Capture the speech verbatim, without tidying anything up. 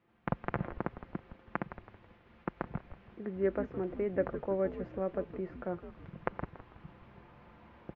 где посмотреть до какого числа подписка